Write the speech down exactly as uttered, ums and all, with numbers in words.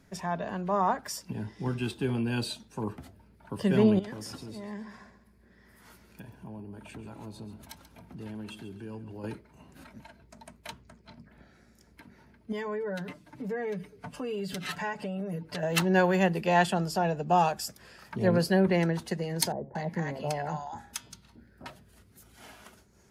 Just how to unbox. Yeah, we're just doing this for, for filming purposes. Yeah. Okay, I want to make sure that wasn't damaged to the build plate. Yeah, we were very pleased with the packing. It, uh, even though we had the gash on the side of the box, yeah. there was no damage to the inside packing at all. At all.